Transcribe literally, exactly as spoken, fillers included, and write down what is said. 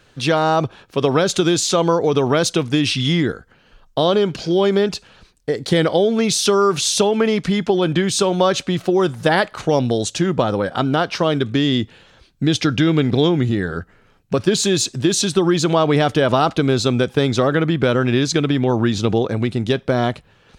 job for the rest of this summer or the rest of this year. Unemployment can only serve so many people and do so much before that crumbles too, by the way. I'm not trying to be Mister Doom and Gloom here, but this is this is the reason why we have to have optimism that things are going to be better and it is going to be more reasonable and we can get back